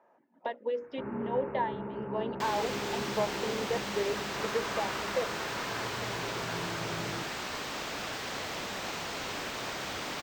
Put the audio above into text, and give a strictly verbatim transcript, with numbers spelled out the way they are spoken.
but wasted no time in going out and crossing the bridge with the strong fist.